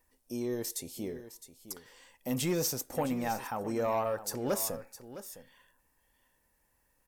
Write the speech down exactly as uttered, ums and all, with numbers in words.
ears to hear. And Jesus is pointing out how we are to listen.